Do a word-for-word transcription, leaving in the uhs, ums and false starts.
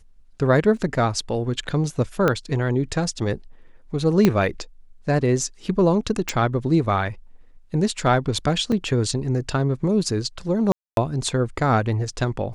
The writer of the Gospel, which comes the first in our New Testament, was a Levite. That is, he belonged to the tribe of Levi, and this tribe was specially chosen in the time of Moses to learn the law and serve God in his temple.